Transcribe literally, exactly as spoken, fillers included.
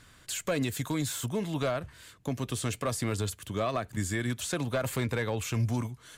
Espanha ficou em segundo lugar, com pontuações próximas das de Portugal, há que dizer, e o terceiro lugar foi entregue ao Luxemburgo,